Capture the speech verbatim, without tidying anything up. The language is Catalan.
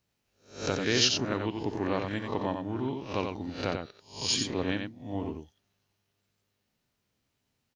També és conegut popularment com a Muro del Comtat o simplement Muro.